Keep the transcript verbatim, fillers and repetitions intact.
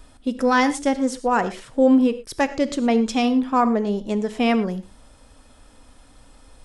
He glanced at his wife, whom he expected to maintain harmony in the family.